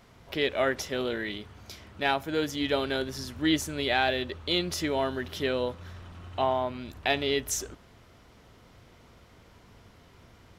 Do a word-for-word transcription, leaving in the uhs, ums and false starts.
Rocket Artillery. Now, for those of you who don't know, this is recently added into Armored Kill, um, and it's